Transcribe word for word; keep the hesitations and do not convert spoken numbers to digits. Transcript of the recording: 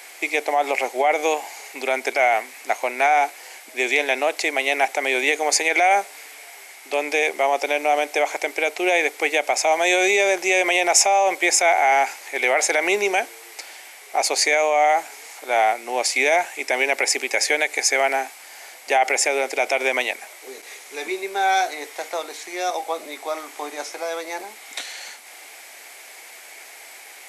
Hay que tomar los resguardos durante la, la jornada de hoy día en la noche y mañana hasta mediodía, como señalaba, donde vamos a tener nuevamente bajas temperaturas y después ya pasado mediodía del día de mañana sábado empieza a elevarse la mínima, asociado a la nubosidad y también a precipitaciones que se van a ya apreciar durante la tarde de mañana. ¿La mínima está establecida o cuál, y cuál podría ser la de mañana?